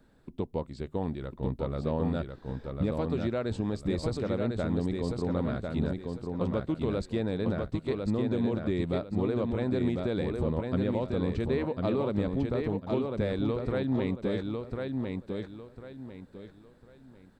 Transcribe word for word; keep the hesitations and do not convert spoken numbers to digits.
Tutto pochi secondi, racconta la donna. Mi ha fatto girare su me stessa scaraventandomi contro una macchina. Ho sbattuto la schiena alle natiche, non demordeva, voleva prendermi il telefono. A mia volta non cedevo, allora mi ha puntato un coltello tra il mento e il